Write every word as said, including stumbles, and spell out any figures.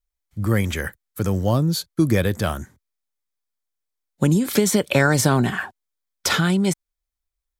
Grainger, for the ones who get it done. When you visit Arizona, time is